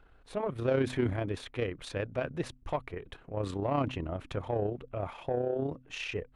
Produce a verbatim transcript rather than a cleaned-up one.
Some of those who had escaped said that this pocket was large enough to hold a whole ship.